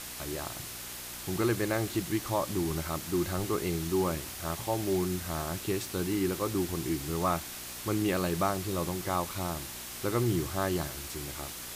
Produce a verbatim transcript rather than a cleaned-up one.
พยานผมก็เลยไปนั่งคิดวิเคราะห์ดูนะครับดูทั้งตัวเองด้วยหาข้อมูลหา case study แล้วก็ดูคนอื่นด้วยว่ามันมีอะไรบ้างที่เราต้องก้าวข้ามแล้วก็มีอยู่ห้าอย่างจริงๆนะครับ